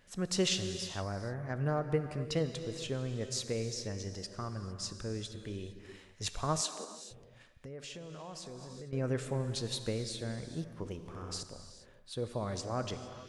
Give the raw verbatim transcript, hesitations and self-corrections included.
Mathematicians, however, have not been content with showing that space, as it is commonly supposed to be, is possible. They have shown also that many other forms of space are equally possible, so far as logic